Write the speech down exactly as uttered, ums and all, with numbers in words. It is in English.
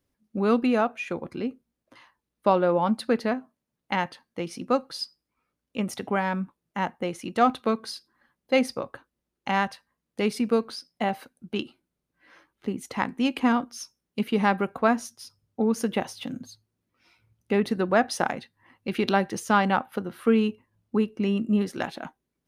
will be up shortly. Follow on Twitter at DaisyBooks, Instagram at daisy.books, Facebook at DaisyBooksFB. Please tag the accounts if you have requests or suggestions. Go to the website if you'd like to sign up for the free weekly newsletter.